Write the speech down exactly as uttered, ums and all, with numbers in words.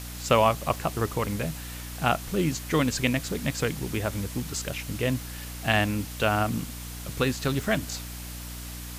So I've, I've cut the recording there. Uh, please join us again next week. Next week we'll be having a full discussion again, and um, please tell your friends.